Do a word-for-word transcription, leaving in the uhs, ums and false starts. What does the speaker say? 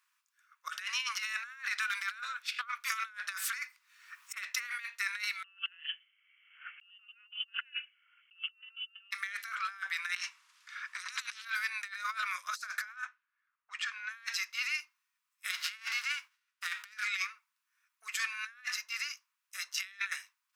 o dañi jeenaade dodondiral championnat d'Afrique e temedde nayi meter laabi nayi e dodondiral winde rewal mo Osaka ujunnaaji ɗiɗi e jeeɗiɗi e Berlin ujunnaaji ɗiɗi e jeenayi